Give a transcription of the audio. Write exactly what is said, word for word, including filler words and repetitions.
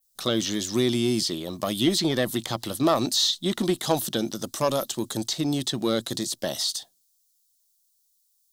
Closure is really easy, and by using it every couple of months, you can be confident that the product will continue to work at its best.